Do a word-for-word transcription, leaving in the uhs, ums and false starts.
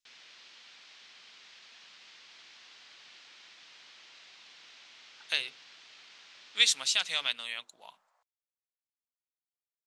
哎，为什么夏天要买能源股啊？